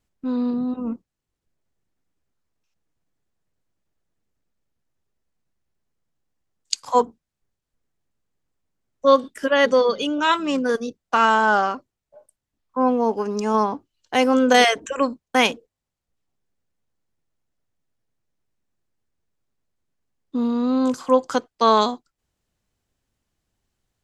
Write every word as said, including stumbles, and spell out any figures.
음, 거, 어, 그래도 인간미는 있다. 그런 거군요. 아니, 근데, 들어, 네. 음, 그렇겠다.